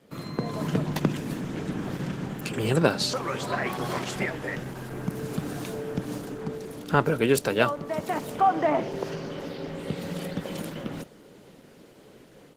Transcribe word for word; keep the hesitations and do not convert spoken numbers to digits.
¿Qué mierdas? Solo está inconsciente. Ah, pero que yo está allá. ¿Dónde te escondes?